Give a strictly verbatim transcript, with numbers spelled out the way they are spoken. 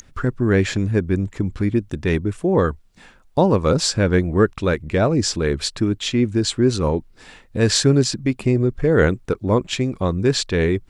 Preparation had been completed the day before, all of us having worked like galley slaves to achieve this result as soon as it became apparent that launching on this day